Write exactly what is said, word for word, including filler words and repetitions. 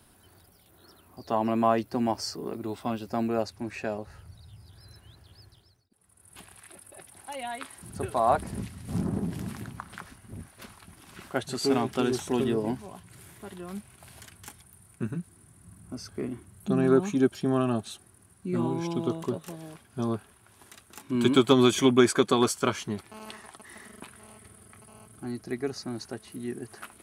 A tamhle má jít to maso, tak doufám, že tam bude aspoň šelf. Ajaj. Co pak? Ukaž, co se nám tady splodilo. Pardon. Mhm. Hezky. To nejlepší jde přímo na nás. Jo, no, už to takhle. Hele. Hmm. Teď to tam začalo blejskat, ale strašně. Ani trigger se nestačí divit.